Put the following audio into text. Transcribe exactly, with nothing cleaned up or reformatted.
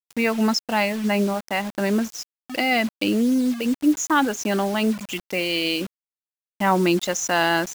fui a algumas praias da Inglaterra também, mas é bem, bem pensado, assim, eu não lembro de ter realmente essa